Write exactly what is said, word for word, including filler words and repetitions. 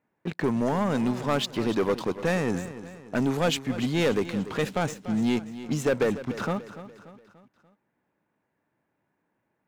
quelques mois, un ouvrage tiré de votre thèse, un ouvrage publié avec une préface signée Isabelle Poutrin,